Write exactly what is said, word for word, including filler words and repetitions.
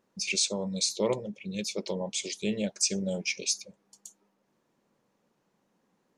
заинтересованные стороны принять в этом обсуждении активное участие.